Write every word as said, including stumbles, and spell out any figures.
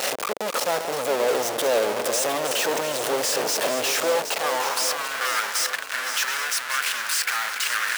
Pretty Clapham Villa is gay with the sound of children's voices and the shrill carols. Joyous barking of Sky Terror.